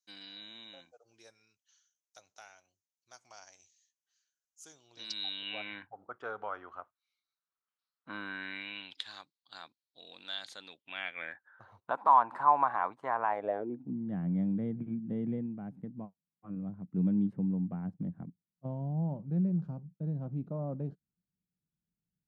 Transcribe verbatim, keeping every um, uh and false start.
อืมแล้วก็โรงเรียนต่างๆมากมายซึ่งโรงเรีอืยนชายล้วนมผมก็เจอบ่อยอยู่ครับ อืมครับครับโอ้น่าสนุกมากเลยแล้วตอนเข้ามหาวิทยาลัยแล้วนี่คุณหยางยังได้ได้เล่นบาสเกตบอลไหมครับหรือมันมีชมรมบาสไหมครับอ๋อได้เล่นครับได้เล่นครับพี่ก็ได้